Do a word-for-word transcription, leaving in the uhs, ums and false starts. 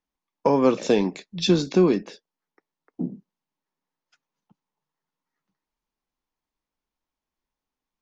Overthink. Just do it.